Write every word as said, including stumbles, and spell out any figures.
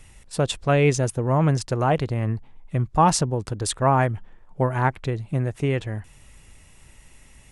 Such plays as the Romans delighted in, impossible to describe, were acted in the theatre.